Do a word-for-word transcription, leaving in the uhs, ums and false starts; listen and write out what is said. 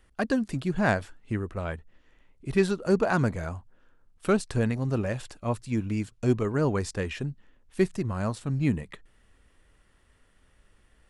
"I don't think you have," he replied. "It is at Oberammergau, first turning on the left after you leave Ober railway station, fifty miles from Munich."